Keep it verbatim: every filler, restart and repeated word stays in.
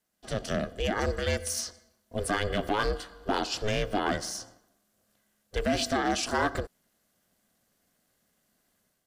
wie ein Blitz, und sein Gewand war schneeweiß. Die Wächter erschraken